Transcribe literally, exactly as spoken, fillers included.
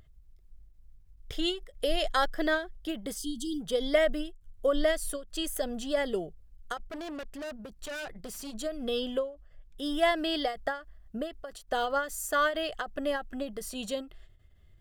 ठीक एह् आखना कि डिसिजन जेल्लै बी ओल्लै सोची समझियै लो अपने मतलब बिच्चा डिसिजन नेईं लो इ'यै में लैता में पछतावा सारे अपने अपने डिसिजन